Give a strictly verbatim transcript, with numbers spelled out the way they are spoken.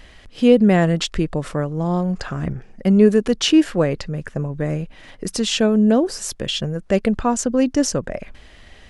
He had managed people for a long time and knew that the chief way to make them obey is to show no suspicion that they can possibly disobey.